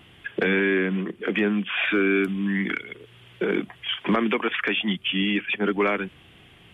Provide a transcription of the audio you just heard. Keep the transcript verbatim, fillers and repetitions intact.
Więc mamy dobre wskaźniki, jesteśmy regularni